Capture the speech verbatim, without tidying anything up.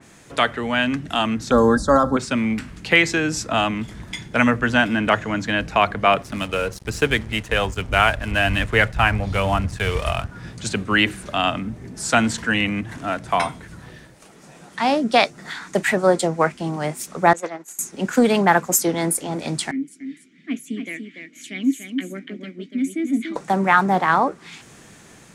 Doctor Nguyen. Um, so we'll start off with some cases um, that I'm going to present, and then Doctor Nguyen's going to talk about some of the specific details of that. And then if we have time, we'll go on to uh, just a brief um, sunscreen uh, talk. I get the privilege of working with residents, including medical students and interns. I see their strengths, I work with their weaknesses and help them round that out.